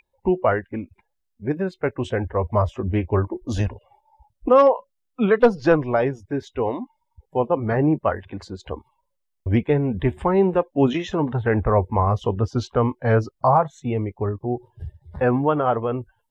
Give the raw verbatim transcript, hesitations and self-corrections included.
two particle with respect to center of mass should be equal to zero. Now, let us generalize this term for the many particle system. We can define the position of the center of mass of the system as R C M equal to M one R one